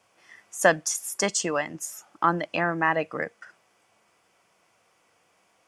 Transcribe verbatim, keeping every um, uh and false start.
Substituents on the aromatic group.